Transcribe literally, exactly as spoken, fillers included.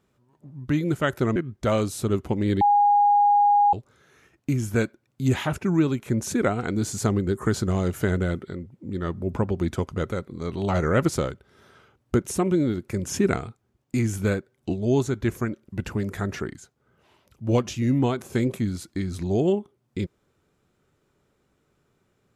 being the fact that I'm, it does sort of put me in a is that you have to really consider, and this is something that Chris and I have found out, and you know we'll probably talk about that in a later episode, but something to consider is that laws are different between countries. What you might think is, is law in